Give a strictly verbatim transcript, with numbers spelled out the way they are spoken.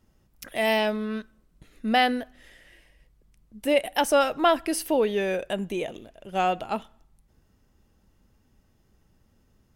Um, men det, alltså Marcus får ju en del röda.